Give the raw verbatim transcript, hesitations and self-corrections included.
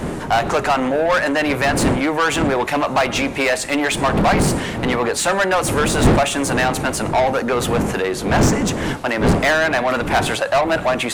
Uh, click on More and then Events in YouVersion. We will come up by G P S in your smart device, and you will get sermon notes, verses, questions, announcements, and all that goes with today's message. My name is Aaron. I'm one of the pastors at Element. Why don't you